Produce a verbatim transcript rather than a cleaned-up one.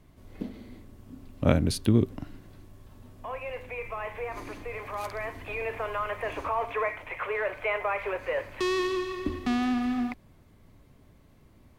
Alright, let's do it. All units be advised, we have a pursuit in progress. Units on non-essential calls directed to clear and stand by to assist.